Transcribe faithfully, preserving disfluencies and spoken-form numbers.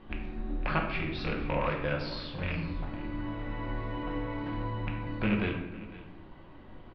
patchy so far, I guess. I mean, been a bit